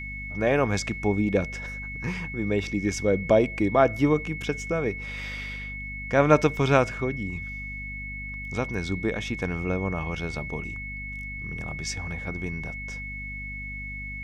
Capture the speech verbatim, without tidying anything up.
nejenom hezky povídat, vymýšlí ty svoje bajky, má divoký představy. Kam na to pořád chodí? Zatne zuby, až jí ten vlevo nahoře zabolí. Měla by si ho nechat vyndat.